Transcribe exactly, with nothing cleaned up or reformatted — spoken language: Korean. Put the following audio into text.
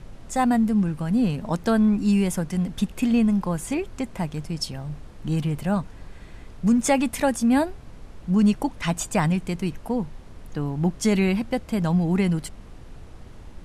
짜 만든 물건이 어떤 이유에서든 비틀리는 것을 뜻하게 되지요. 예를 들어 문짝이 틀어지면 문이 꼭 닫히지 않을 때도 있고, 또 목재를 햇볕에 너무 오래 노출